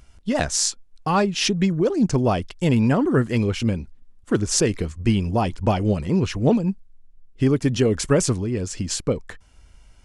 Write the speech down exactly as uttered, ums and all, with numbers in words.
Yes, I should be willing to like any number of Englishmen for the sake of being liked by one Englishwoman. He looked at Joe expressively as he spoke.